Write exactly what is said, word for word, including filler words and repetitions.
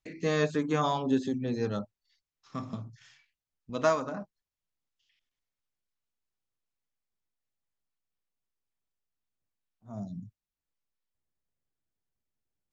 देखते हैं ऐसे कि हाँ मुझे सीट नहीं दे रहा। बता बता। हाँ